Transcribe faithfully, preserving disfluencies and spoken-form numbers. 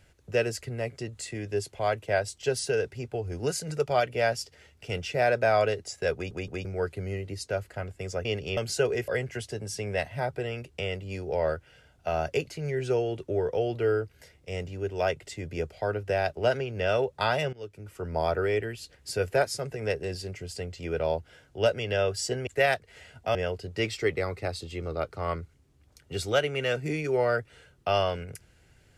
that is connected to this podcast, just so that people who listen to the podcast can chat about it, that we we, we more community stuff, kind of things like that. Um, so if you're interested in seeing that happening, and you are uh, eighteen years old or older, and you would like to be a part of that, let me know. I am looking for moderators, so if that's something that is interesting to you at all, let me know. Send me that uh, email to dig straight downcast at gmail dot com, just letting me know who you are, um,